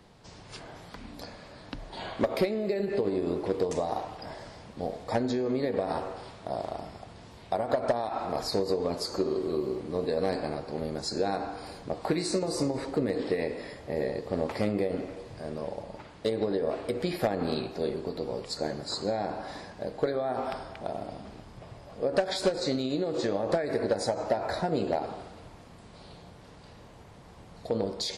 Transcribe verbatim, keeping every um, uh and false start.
まあ、権限という言葉、もう漢字を見れば あ, あらかた、まあ、想像がつくのではないかなと思いますが、まあ、クリスマスも含めて、えー、この権限、あの英語ではエピファニーという言葉を使いますが、これは私たちに命を与えてくださった神がこの地